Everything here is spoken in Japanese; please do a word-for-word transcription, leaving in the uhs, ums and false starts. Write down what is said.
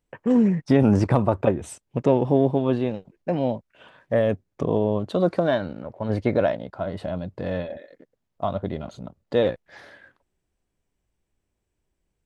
自由の時間ばっかりです。ほと、ほぼほぼ自由。でも、えーっと、ちょうど去年のこの時期ぐらいに会社辞めて、あのフリーランスになって、